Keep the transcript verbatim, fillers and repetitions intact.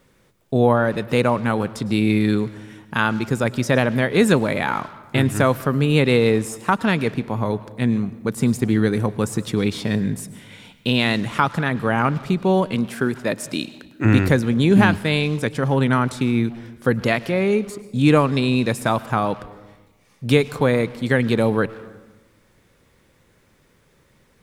or that they don't know what to do. Um, because like you said, Adam, there is a way out. And mm-hmm. so for me, it is, how can I give people hope in what seems to be really hopeless situations? And how can I ground people in truth that's deep? Mm-hmm. Because when you have mm-hmm. things that you're holding on to for decades, you don't need a self-help. Get quick. You're going to get over it